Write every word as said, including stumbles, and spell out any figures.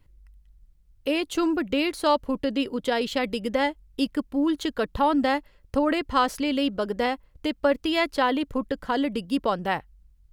एह् छुंभ डेढ़ सौ फुट्ट दी उचाई शा डिगदा ऐ, इक पूल च कट्ठा होंदा ऐ, थोह्‌ड़े फासले लेई बगदा ऐ ते परतियै चाली फुट्ट ख'ल्ल डिग्गी पौंदा ऐ।